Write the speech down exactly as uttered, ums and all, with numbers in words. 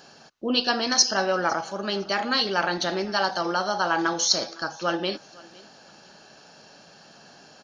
Únicament es preveu la reforma interna i l'arranjament de la teulada de la nau set, que actualment